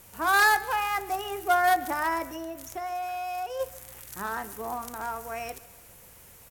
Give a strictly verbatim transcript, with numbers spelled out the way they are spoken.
But when these words I did say, I'm gonna wait